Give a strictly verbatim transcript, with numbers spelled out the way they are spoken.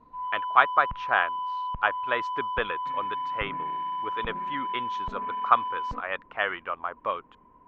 and quite by chance, I placed the billet on the table within a few inches of the compass I had carried on my boat.